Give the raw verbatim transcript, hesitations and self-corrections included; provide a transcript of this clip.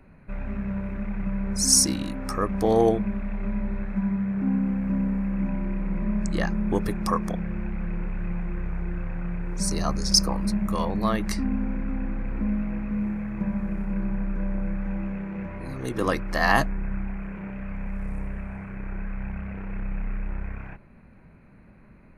Let's see, purple. Yeah, we'll pick purple. See how this is going to go like. Maybe like that.